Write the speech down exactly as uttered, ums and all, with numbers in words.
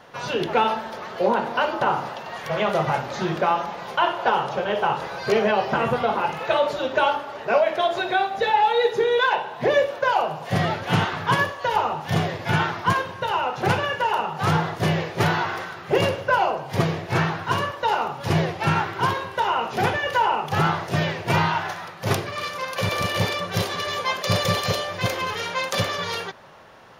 志刚，我喊安打，同样的喊志刚，安打全垒打，所以朋友大声的喊高志刚，来为高志刚加油，一起来 hit 到，安打，安打全垒打 ，hit 到，安打，安打全垒打。